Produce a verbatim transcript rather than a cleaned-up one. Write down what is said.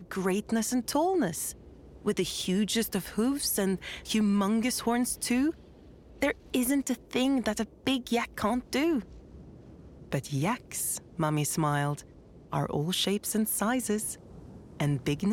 greatness and tallness. With the hugest of hooves and humongous horns too, there isn't a thing that a big yak can't do. But yaks, Mummy smiled, are all shapes and sizes, and bigness